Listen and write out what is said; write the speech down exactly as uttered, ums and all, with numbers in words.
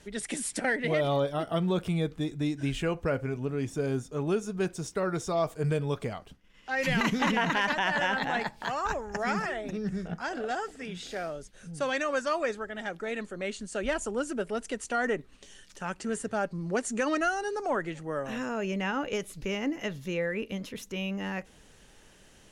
We just get started. Well, I, I'm looking at the, the, the show prep, and it literally says, Elizabeth to start us off, and then look out. I know. I got that, and I'm like, all right. I love these shows. So I know, as always, we're going to have great information. So, yes, Elizabeth, let's get started. Talk to us about what's going on in the mortgage world. Oh, you know, it's been a very interesting uh